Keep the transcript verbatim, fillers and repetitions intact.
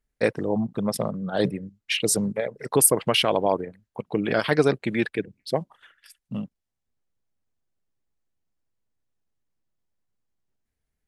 اللي هو ممكن مثلا عادي، مش لازم القصه مش ماشيه على بعض يعني، كل كل- يعني حاجه زي الكبير كده، صح؟ مم.